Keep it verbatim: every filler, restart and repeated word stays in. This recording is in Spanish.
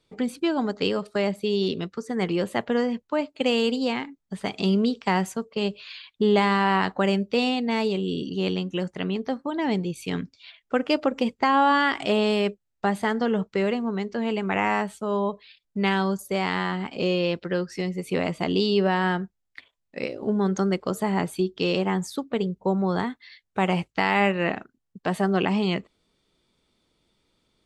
Al principio, como te digo, fue así, me puse nerviosa, pero después creería, o sea, en mi caso, que la cuarentena y el, y el enclaustramiento fue una bendición. ¿Por qué? Porque estaba eh, pasando los peores momentos del embarazo, náuseas, eh, producción excesiva de saliva, eh, un montón de cosas así que eran súper incómodas para estar pasándolas en el